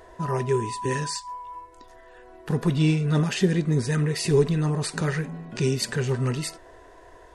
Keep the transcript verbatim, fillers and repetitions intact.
Радіо ес бі ес. Про події на наших рідних землях сьогодні нам розкаже київська журналістка